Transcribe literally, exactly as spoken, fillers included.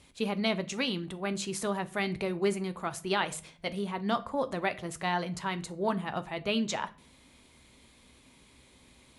She had never dreamed, when she saw her friend go whizzing across the ice, that he had not caught the reckless girl in time to warn her of her danger.